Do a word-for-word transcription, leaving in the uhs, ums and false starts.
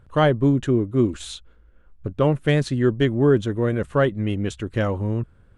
cry boo to a goose. But don't fancy your big words are going to frighten me, Mister Calhoun.